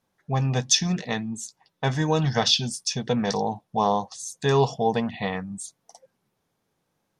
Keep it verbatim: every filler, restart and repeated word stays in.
When the tune ends, everyone rushes to the middle while still holding hands.